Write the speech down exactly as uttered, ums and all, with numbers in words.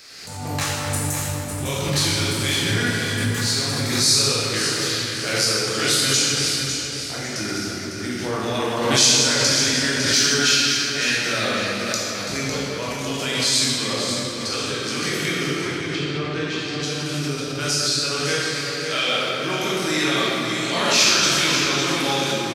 Welcome to the vineyard. Something is set up here. As uh, Chris mentioned, I get to be part of a lot of our missions activity here at the church, and uh, I think like a lot of cool things to uh, tell you. So we can give a quick mission update to the message. Is that okay? Uh, real quickly, uh, our church, if you don't know, we're involved in